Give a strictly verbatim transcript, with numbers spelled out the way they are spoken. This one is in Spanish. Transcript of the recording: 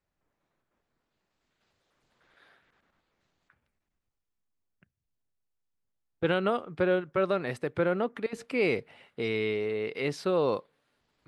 Pero no, pero, perdón, este, pero ¿no crees que eh, eso